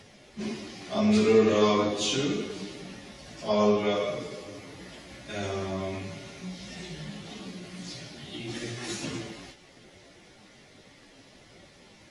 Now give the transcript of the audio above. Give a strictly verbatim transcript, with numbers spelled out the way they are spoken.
అందరూ రావచ్చు. ఆల్